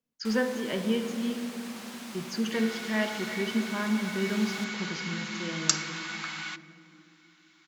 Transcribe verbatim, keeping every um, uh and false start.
Zusätzlich erhielt sie die Zuständigkeit für Kirchenfragen im Bildungs- und Kultusministerium.